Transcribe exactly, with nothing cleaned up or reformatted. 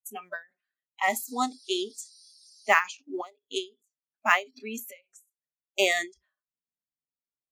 number S one eight dash one eight five three six and